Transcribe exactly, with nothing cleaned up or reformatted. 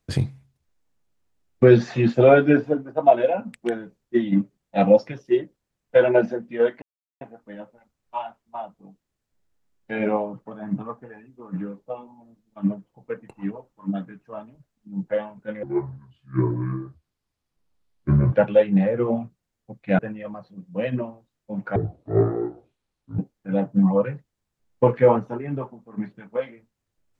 Sí. Pues si usted lo ve de, esa de esa manera, pues sí, la verdad es que sí, pero en el sentido de que se puede hacer más, más, ¿no? Pero, por ejemplo, lo que le digo, yo he estado jugando competitivo por más de ocho años, nunca he tenido necesidad de meterle dinero, porque ha tenido mazos buenos, con cartas de las mejores, porque van saliendo conforme usted juegue.